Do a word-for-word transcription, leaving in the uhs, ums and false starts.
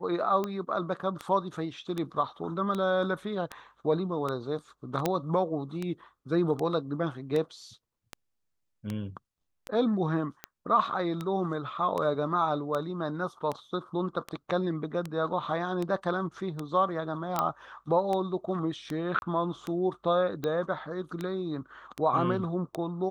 او يبقى المكان فاضي فيشتري براحته، انما لا لا فيها وليمه ولا زاف، ده هو دماغه دي زي ما بقول لك دماغ جابس. امم المهم، راح قايل لهم الحقوا يا جماعه الوليمه. الناس بصت له، انت بتتكلم بجد يا جحا؟ يعني ده كلام فيه هزار يا جماعه؟ بقول لكم الشيخ منصور طا- ذابح عجلين امم وعاملهم كلهم